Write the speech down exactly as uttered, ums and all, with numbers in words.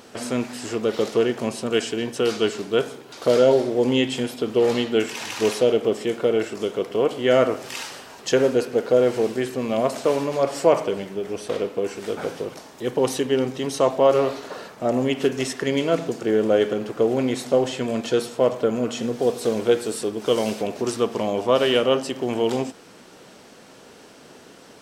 Sunt judecătorii cum sunt reședințele de județ, care au o mie cinci sute - două mii de dosare pe fiecare judecător, iar cele despre care vorbiți dumneavoastră au un număr foarte mic de dosare pe judecător. E posibil în timp să apară anumite discriminări cu privire la ei, pentru că unii stau și muncesc foarte mult și nu pot să învețe să ducă la un concurs de promovare, iar alții cu un volum